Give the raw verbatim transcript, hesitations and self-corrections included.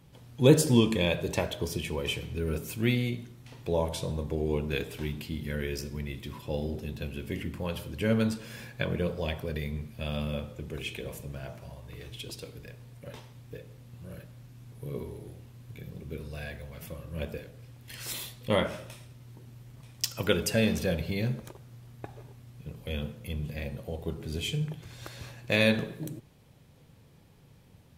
Let's look at the tactical situation. There are three blocks on the board. There are three key areas that we need to hold in terms of victory points for the Germans, and we don't like letting uh, the British get off the map on the edge just over there. Right there. Right. Whoa. I'm getting a little bit of lag on my phone. Right there. All right. I've got Italians down here in an awkward position, and